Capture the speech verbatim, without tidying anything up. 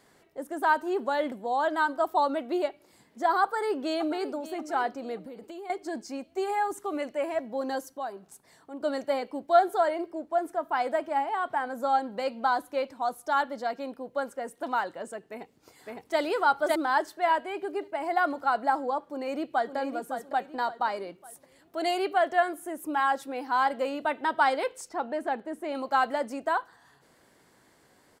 इसके साथ ही world war नाम का फॉर्मेट भी है, जहां पर एक गेम में दो से चार टीमें भिड़ती हैं। जो जीतती है उसको मिलते हैं बोनस पॉइंट्स, उनको मिलते हैं कूपन्स। और इन कूपन्स का फायदा क्या है, आप अमेजॉन, बिग बास्केट, हॉटस्टार पे जाके इन कूपन्स का इस्तेमाल कर सकते हैं। चलिए वापस मैच पे आते हैं, क्योंकि पहला मुकाबला हुआ पुनेरी पलटन वर्सेस पटना पायरेट्स। पुनेरी पलटन इस मैच में हार गई, पटना पायरेट्स छब्बीस अड़तीस से मुकाबला जीता।